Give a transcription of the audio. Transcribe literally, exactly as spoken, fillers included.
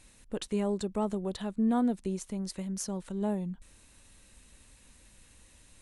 But the elder brother would have none of these things for himself alone.